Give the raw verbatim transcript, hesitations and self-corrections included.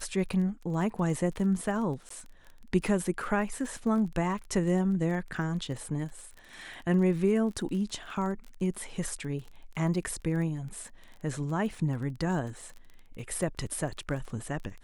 stricken likewise at themselves, because the crisis flung back to them their consciousness and revealed to each heart its history and experience, as life never does, except at such breathless epochs.